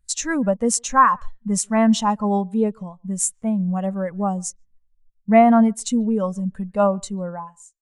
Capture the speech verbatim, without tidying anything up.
It's true, but this trap, this ramshackle old vehicle, this thing, whatever it was, ran on its two wheels and could go to Arras.